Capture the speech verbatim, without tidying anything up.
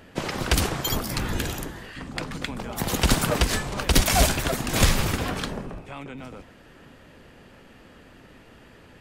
I put one down. Found another.